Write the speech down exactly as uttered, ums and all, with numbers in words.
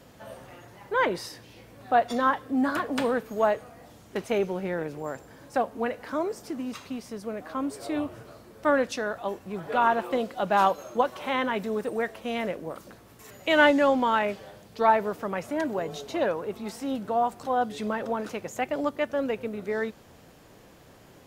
Nice, but not, not worth what the table here is worth. So when it comes to these pieces, when it comes to furniture, you've got to think about what can I do with it, where can it work? And I know my driver for my sand wedge too. If you see golf clubs, you might want to take a second look at them. They can be very